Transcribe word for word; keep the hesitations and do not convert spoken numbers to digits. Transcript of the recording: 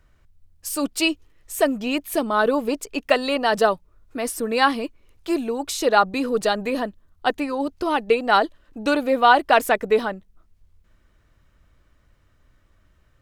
ਸੂਚੀ ਸੰਗੀਤ ਸਮਾਰੋਹ ਵਿੱਚ ਇਕੱਲੇ ਨਾ ਜਾਓ। ਮੈਂ ਸੁਣਿਆ ਹੈ ਕੀ ਲੋਕ ਸ਼ਰਾਬੀ ਹੋ ਜਾਂਦੇ ਹਨ ਅਤੇ ਉਹ ਤੁਹਾਡੇ ਨਾਲ ਦੁਰਵਿਵਹਾਰ ਕਰ ਸਕਦੇ ਹਨ।